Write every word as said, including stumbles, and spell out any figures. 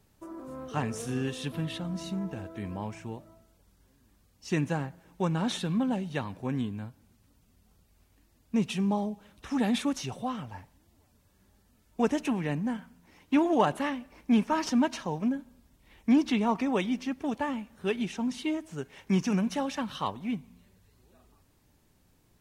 汉斯十分伤心地对猫说：现在我拿什么来养活你呢？那只猫突然说起话来：我的主人呐，有我在，你发什么愁呢？你只要给我一只布袋和一双靴子，你就能交上好运。